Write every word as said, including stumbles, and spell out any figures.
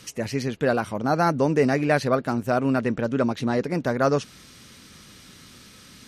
Así se espera la jornada, donde en Águila se va a alcanzar una temperatura máxima de treinta grados.